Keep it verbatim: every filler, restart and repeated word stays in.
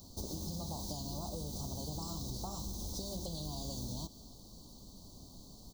ที่มาบอกแจงไงว่าเออทำอะไรได้บ้างหรือเปล่าที่มันเป็นยังไงอะไรอย่างเงี้ย